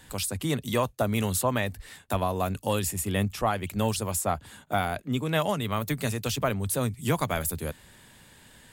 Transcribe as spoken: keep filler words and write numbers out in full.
verkossakin, jotta minun somet tavallaan olisi silleen thriving, nousevassa, ää, niin kuin ne on, niin mä tykkään siitä tosi paljon, mutta se on joka päivästä työtä.